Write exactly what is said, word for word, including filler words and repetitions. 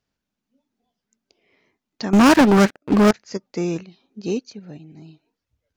тамара гварцетели дети войны